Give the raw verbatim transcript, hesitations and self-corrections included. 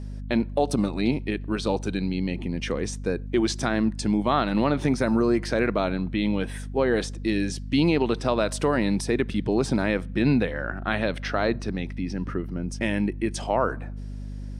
And ultimately, it resulted in me making a choice that it was time to move on. And one of the things I'm really excited about in being with Lawyerist is being able to tell that story and say to people, listen, I have been there. I have tried to make these improvements, and it's hard.